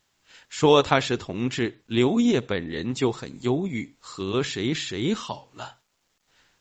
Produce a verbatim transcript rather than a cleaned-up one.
说他是同志，刘烨本人就很忧郁，和谁谁好了。